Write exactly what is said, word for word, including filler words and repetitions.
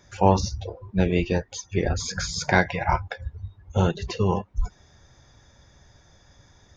First, navigate via Skagerrak, a detour.